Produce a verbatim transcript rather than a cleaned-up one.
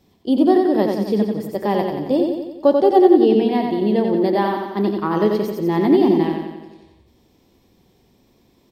ఇదివరకు రచించిన పుస్తకాల కంటే కొత్తదనం ఏమైనా దీనిలో ఉన్నదా అని ఆలోచిస్తున్నానని అన్నాడు.